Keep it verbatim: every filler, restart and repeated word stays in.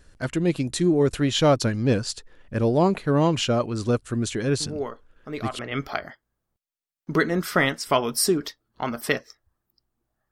After making two or three shots, I missed, and a long carom shot was left for Mister Edison. War on the Ottoman Empire. Britain and France followed suit on the fifth.